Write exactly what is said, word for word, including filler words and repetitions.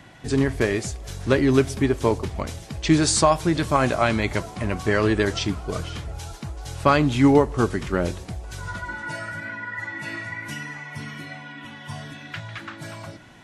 in your face, let your lips be the focal point. Choose a softly defined eye makeup and a barely there cheek blush. Find your perfect red.